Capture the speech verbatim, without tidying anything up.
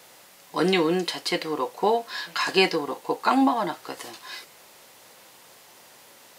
언니 옷 자체도 그렇고 가게도 그렇고 깡 먹어놨거든.